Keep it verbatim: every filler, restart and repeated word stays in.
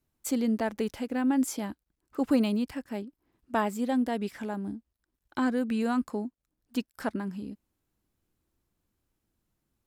Cylinder दैथायग्रा मानसिया होफैनायनि थाखाय बाजि रां दाबि खालामो आरो बियो आंखौ दिख्खार नांहोयो।